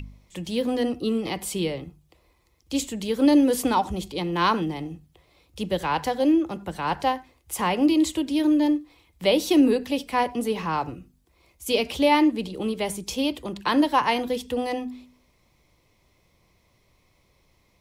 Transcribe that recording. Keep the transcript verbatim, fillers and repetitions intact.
Studierenden ihnen erzählen. Die Studierenden müssen auch nicht ihren Namen nennen. Die Beraterinnen und Berater zeigen den Studierenden, welche Möglichkeiten sie haben. Sie erklären, wie die Universität und andere Einrichtungen